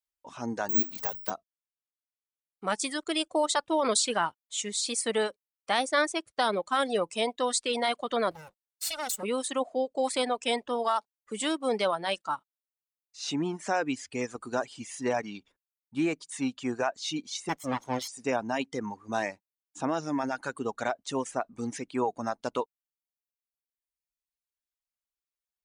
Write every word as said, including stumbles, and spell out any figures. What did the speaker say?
判断に至った。まちづくり公社等の市が出資する第三セクターの管理を検討していないことなど、市が所有する方向性の検討が不十分ではないか。市民サービス継続が必須であり、利益追求が市施設の本質ではない点も踏まえ、様々な角度から調査・分析を行ったと